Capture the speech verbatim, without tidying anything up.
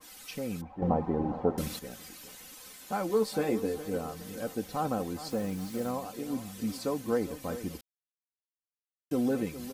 changed in my daily circumstances. I will say that um, at the time I was saying, you know, it would be so great if I could make a living